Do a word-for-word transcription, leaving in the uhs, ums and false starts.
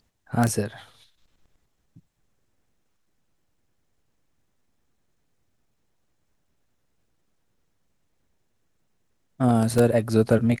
हाँ सर। हाँ sir, exothermic